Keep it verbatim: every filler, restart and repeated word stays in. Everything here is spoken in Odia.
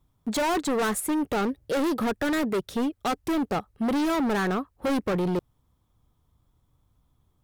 ଜର୍ଜ ୱାସିଂଟନ ଏହି ଘଟଣା ଦେଖି ଅତ୍ୟନ୍ତ ମ୍ରିୟମ୍ରାଣ ହୋଇପଡ଼ିଲେ।